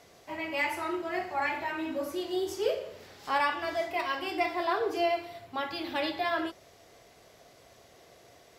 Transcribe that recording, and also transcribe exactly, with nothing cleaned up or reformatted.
এখানে gas on করে কড়াইটা আমি বসিয়ে নিয়েছি আর আপনাদেরকে আগেই দেখালাম যে মাটির হাঁড়িটা আমি